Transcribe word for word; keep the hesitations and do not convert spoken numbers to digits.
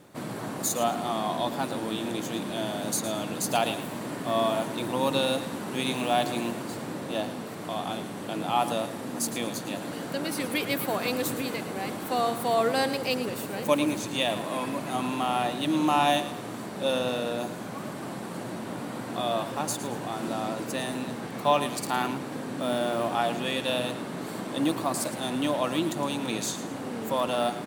so uh, all kinds of English uh, studying, uh, include reading, writing, yeah, uh, and other skills. Yeah. That means you read it for English reading, right? For for learning English, right? For English, yeah. Um, um, uh, in my uh, uh, high school and uh, then college time, uh, I read uh, a new concept, a new Oriental English for the